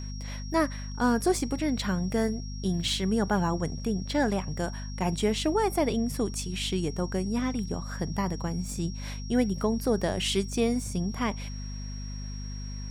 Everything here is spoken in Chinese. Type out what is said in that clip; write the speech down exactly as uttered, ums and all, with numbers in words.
那呃，作息不正常跟饮食没有办法稳定，这两个感觉是外在的因素，其实也都跟压力有很大的关系。因为你工作的时间形态